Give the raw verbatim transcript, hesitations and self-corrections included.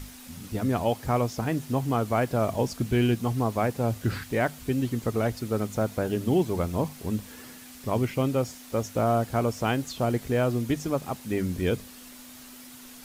die haben ja auch Carlos Sainz nochmal weiter ausgebildet, nochmal weiter gestärkt, finde ich, im Vergleich zu seiner Zeit bei Renault sogar noch. Und ich glaube schon, dass, dass da Carlos Sainz Charles Leclerc so ein bisschen was abnehmen wird.